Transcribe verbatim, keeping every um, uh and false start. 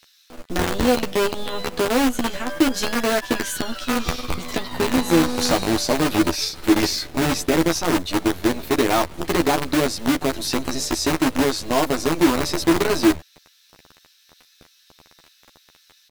Daí eu liguei um nove dois e rapidinho veio aquele som que me tranquilizou. O SAMU salva vidas. Por isso, o Ministério da Saúde e o governo federal entregaram duas mil quatrocentas e sessenta e duas novas ambulâncias pelo Brasil.